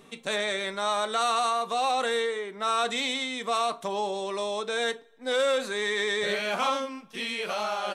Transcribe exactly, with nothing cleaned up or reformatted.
Tena lavare nadiva tolo det nöze.